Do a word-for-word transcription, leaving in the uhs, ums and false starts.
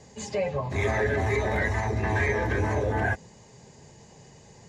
Stable. The eye of the alert may have been pulled.